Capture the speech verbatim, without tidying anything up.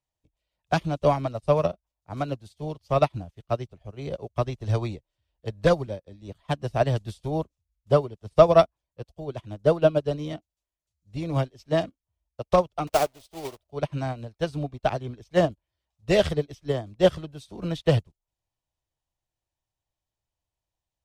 احنا تو عملنا ثوره، عملنا دستور، صالحنا في قضيه الحريه وقضيه الهويه. الدوله اللي يحدث عليها الدستور دوله الثوره تقول احنا دوله مدنيه دينها الاسلام، الطوط انتع الدستور تقول احنا نلتزم بتعليم الاسلام، داخل الاسلام داخل الدستور نجتهدوا.